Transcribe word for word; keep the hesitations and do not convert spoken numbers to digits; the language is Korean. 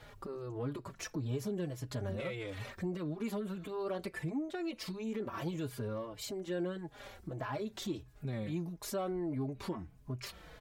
그 월드컵 축구 예선전 했었잖아요. 예, 예. 근데 우리 선수들한테 굉장히 주의를 많이 줬어요. 심지어는 뭐 나이키, 네. 미국산 용품, 뭐 축